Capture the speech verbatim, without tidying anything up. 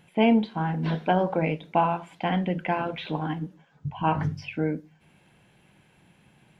At the same time, the Belgrade Bar standard gauge line passed through.